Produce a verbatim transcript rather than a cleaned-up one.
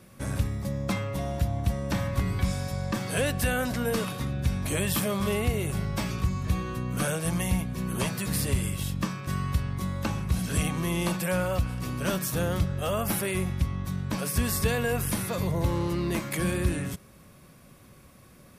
Ötendlich, Küss von mir, melde mich, wenn du siehst. Bleib mir dran, trotzdem auf ich, was du das Telefon nicht hörst.